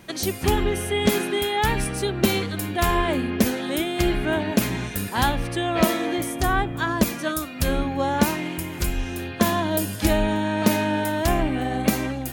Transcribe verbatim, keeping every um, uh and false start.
And she promises the yes to me, and I believe her. After all this time, I don't know why.